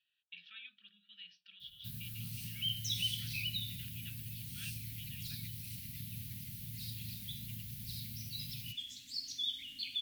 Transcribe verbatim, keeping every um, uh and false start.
El fallo produjo destrozos en el generador principal, en la ruina principal y en el baño.